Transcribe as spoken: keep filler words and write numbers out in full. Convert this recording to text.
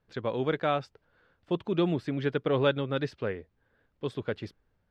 třeba Overcast, fotku domu si můžete prohlédnout na displeji. Posluchači